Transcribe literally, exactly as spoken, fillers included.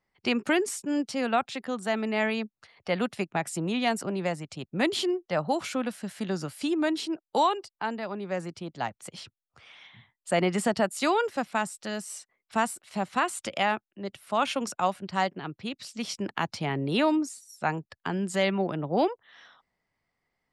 dem Princeton Theological Seminary, der Ludwig-Maximilians-Universität München, der Hochschule für Philosophie München und an der Universität Leipzig. Seine Dissertation verfasste, fas, verfasste er mit Forschungsaufenthalten am päpstlichen Athenaeum Sankt Anselmo in Rom